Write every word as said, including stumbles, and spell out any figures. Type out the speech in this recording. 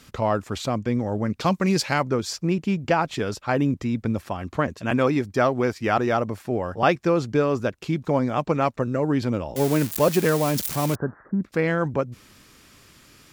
card for something, or when companies have those sneaky gotchas hiding deep in the fine print. And I know you've dealt with yada yada before, like those bills that keep going up and up for no reason at all, or when budget airlines promise a cheap fare but